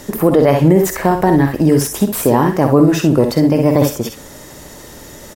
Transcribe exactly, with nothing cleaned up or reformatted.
wurde der Himmelskörper nach Iustitia, der römischen Göttin der Gerechtigkeit.